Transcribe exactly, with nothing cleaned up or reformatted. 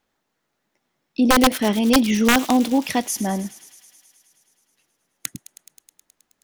Il est le frère aîné du joueur Andrew Kratzmann.